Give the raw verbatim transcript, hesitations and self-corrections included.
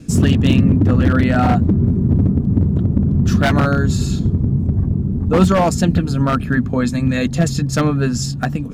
sleeping, deliria, tremors. Those are all symptoms of mercury poisoning. They tested some of his, I think,